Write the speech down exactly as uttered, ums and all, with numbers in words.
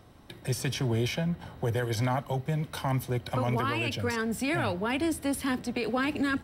a situation where there is not open conflict but among the religions. But why at ground zero? Yeah. Why does this have to be, why not